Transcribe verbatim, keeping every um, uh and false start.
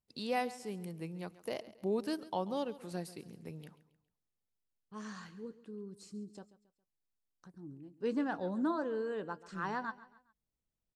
이해할 수 있는 능력 대 모든 언어를 구사할 수 있는 능력. 아, 이것도 진짜 까다롭네. 왜냐면 언어를 막 음. 다양한